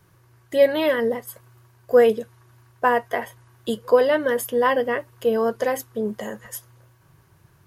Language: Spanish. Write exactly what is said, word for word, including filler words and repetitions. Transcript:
Tiene alas, cuello, patas y cola más larga que otras pintadas.